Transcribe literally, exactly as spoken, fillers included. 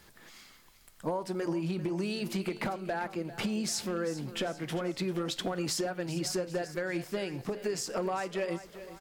Ultimately, he believed he could come back in peace, for in chapter twenty-two, verse twenty-seven, he said that very thing. Put this Elijah